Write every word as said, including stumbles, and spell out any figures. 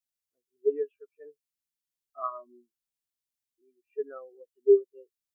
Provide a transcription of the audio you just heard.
like the video description. Um, you should know what to do with it.